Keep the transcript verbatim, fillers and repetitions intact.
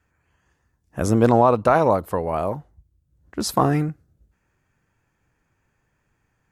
Hasn't been a lot of dialogue for a while, which is fine.